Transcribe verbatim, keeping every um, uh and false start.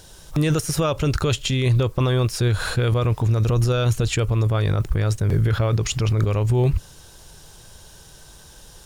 Nie dostosowała prędkości do panujących warunków na drodze, straciła panowanie nad pojazdem i wjechała do przydrożnego rowu.